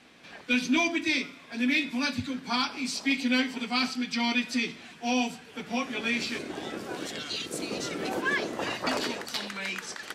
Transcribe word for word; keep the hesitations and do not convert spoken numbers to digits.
There's nobody in the main political parties speaking out for the vast majority of the population. Comrades.